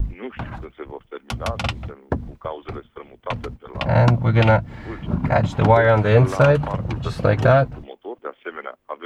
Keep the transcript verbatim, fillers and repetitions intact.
Nu știu când se vor termina, suntem cu cauzele strămutate pe la... And we're gonna catch the wire on the inside, just like that.